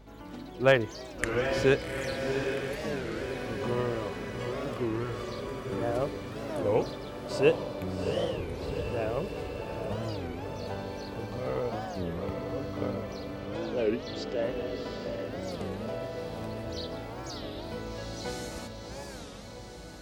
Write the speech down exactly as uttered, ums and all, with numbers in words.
Lady, sit. Girl, girl. Down. No. Sit. Down. Girl, girl. Lady, stay.